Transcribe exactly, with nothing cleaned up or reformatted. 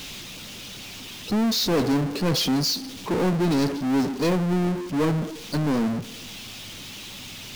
Two sodium caches coordinate with every one another.